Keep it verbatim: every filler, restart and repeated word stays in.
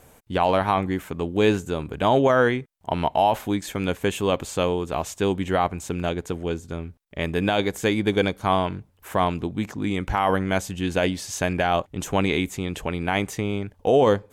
Y'all are hungry for the wisdom, but don't worry. On my off weeks from the official episodes, I'll still be dropping some nuggets of wisdom. And the nuggets are either going to come from the weekly empowering messages I used to send out in twenty eighteen and twenty nineteen, or